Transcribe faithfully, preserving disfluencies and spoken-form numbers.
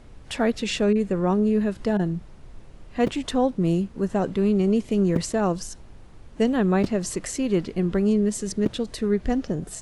try to show you the wrong you have done. Had you told me, without doing anything yourselves, then I might have succeeded in bringing Missus Mitchell to repentance.